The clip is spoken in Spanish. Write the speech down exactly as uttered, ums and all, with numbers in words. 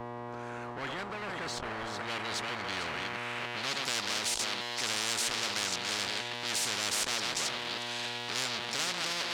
Oyéndolo Jesús le respondió: no temas, cree solamente y serás salva. Entrando